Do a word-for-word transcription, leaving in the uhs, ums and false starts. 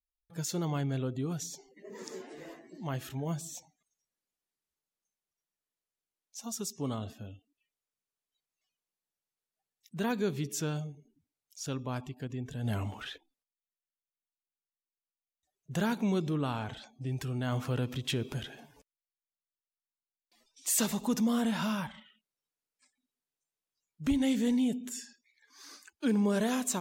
Că sună mai melodios, mai frumos. Sau să spun altfel. Dragă viță sălbatică dintre neamuri, drag mădular dintr-un neam fără pricepere, ți s-a făcut mare har. Bine ai venit în măreața